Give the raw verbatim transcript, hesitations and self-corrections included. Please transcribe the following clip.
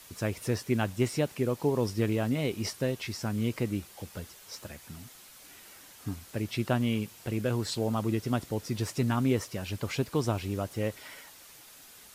Keď sa ich cesty na desiatky rokov rozdelia, nie je isté, či sa niekedy opäť stretnú. Hm. Pri čítaní príbehu slona budete mať pocit, že ste na mieste a že to všetko zažívate.